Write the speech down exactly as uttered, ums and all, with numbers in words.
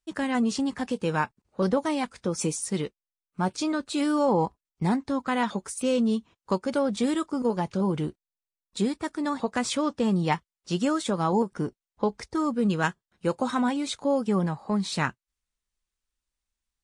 南から西にかけては、保土ヶ谷区と接する。町の中央を、南東から北西に国道じゅうろくごうが通る。住宅のほか商店や事業所が多く、北東部には横浜油脂工業の本社。